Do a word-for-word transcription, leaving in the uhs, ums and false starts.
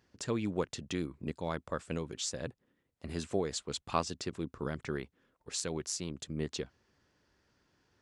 "I'll tell you what to do," Nikolai Parfenovich said, and his voice was positively peremptory, or so it seemed to Mitya.